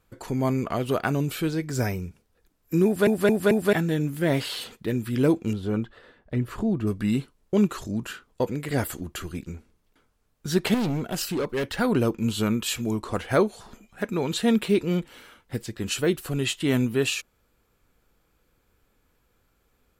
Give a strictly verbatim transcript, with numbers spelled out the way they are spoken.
kann man also an und für sich sein. Nu, wenn, wenn, wenn, wenn an den Weg, den wir laufen sind, ein Frau dabei, Unkrut, ob'n Graf uturiken. Se kämen, als wir ob er Tau laufen sind, mol kort hauch, hätten uns hinkeken, hätt sich den Schweit von de Stirn wisch,